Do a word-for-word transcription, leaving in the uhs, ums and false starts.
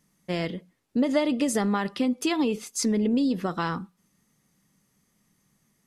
Ma d argaz ameṛkanti itett melmi yebɣa.